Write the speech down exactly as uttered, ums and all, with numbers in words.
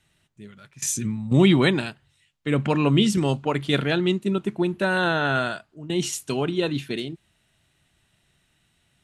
De verdad que es muy buena. Pero por lo mismo, porque realmente no te cuenta una historia diferente.